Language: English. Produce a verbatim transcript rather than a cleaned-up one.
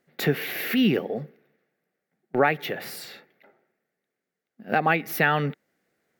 to feel righteous. That might sound